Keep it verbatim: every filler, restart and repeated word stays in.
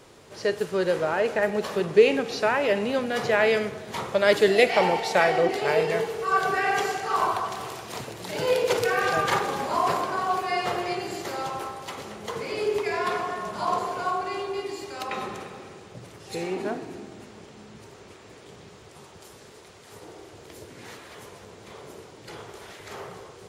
Zetten voor de wijk. Hij moet voor het been opzij en niet omdat jij hem vanuit je lichaam opzij wil krijgen. Zeven.